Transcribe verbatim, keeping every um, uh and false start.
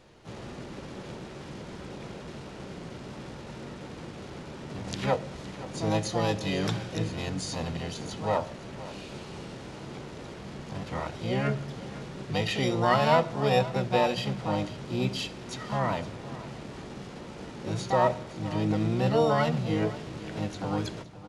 Yep. So the next one I do is in centimeters as well. I draw it here. Make sure you line up with the vanishing point each time. This dot, I'm doing the middle line here, and it's always